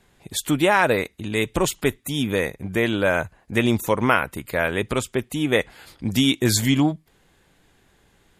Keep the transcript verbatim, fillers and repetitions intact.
studiare le prospettive del, dell'informatica, le prospettive di sviluppo